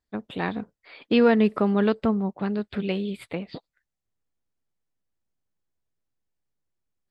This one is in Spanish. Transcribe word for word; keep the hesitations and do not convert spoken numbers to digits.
No, claro. Y bueno, ¿y cómo lo tomó cuando tú leíste eso?